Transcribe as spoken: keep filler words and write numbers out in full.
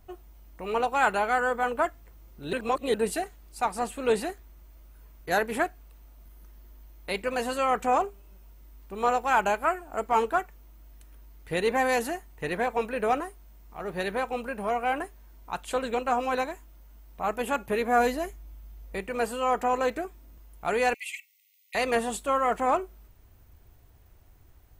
তোমালোকৰ আধাৰ কাৰ্ড আৰু PAN card link মোক নিদ হৈছে সাকসেসফুল হৈছে ইয়াৰ পিছত এইটো মেছেজৰ অৰ্থ হ'ল তোমালোকৰ আধাৰ কাৰ্ড আৰু পেন কাৰ্ড ভেৰিফাই হৈ আছে ভেৰিফাই কমপ্লিট হোৱা নাই আৰু ভেৰিফাই কমপ্লিট হোৱাৰ কাৰণে আঠচল্লিশ ঘণ্টা সময় লাগে তাৰ পিছত ভেৰিফাই হৈ যায় এইটো মেছেজৰ অৰ্থ হ'ল এইটো আৰু ইয়াৰ পিছত এই মেছেজটোৰ অৰ্থ হ'ল